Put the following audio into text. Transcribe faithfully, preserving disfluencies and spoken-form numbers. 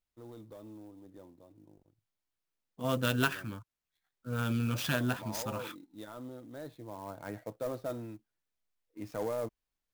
الويل دان والميديوم دان وال... اه ده والكلام ده. اللحمة، انا من عشاق ما ما اللحم اه الصراحة. يا عم ماشي، ما هو هيحطها مثلا يسواها